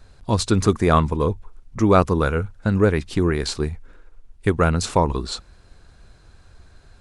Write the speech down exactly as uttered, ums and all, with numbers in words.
Austin took the envelope, drew out the letter, and read it curiously. It ran as follows.